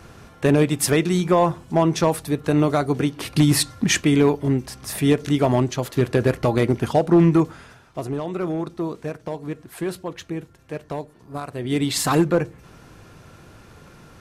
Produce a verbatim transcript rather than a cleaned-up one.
Dann auch die Zweitligamannschaft wird dann noch gegen Brick-Gleis spielen und die Viertligamannschaft wird dann der Tag eigentlich abrunden. Also mit anderen Worten, der Tag wird Fußball gespielt, der Tag werden wir selber